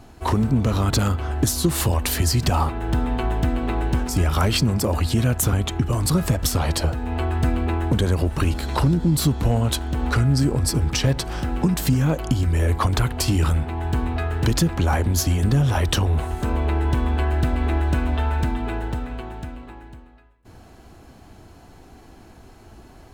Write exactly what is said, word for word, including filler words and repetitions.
Kundenberater ist sofort für Sie da. Sie erreichen uns auch jederzeit über unsere Webseite. Unter der Rubrik Kundensupport können Sie uns im Chat und via E-Mail kontaktieren. Bitte bleiben Sie in der Leitung.